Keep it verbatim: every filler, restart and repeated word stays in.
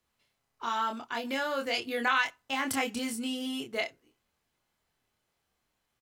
Um, I know that you're not anti-Disney, that